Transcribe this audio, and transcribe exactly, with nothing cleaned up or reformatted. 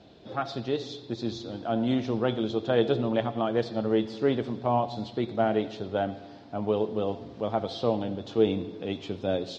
passages. This is unusual. Regulars will tell you it doesn't normally happen like this. I'm going to read three different parts and speak about each of them, and we'll we'll we'll have a song in between each of those.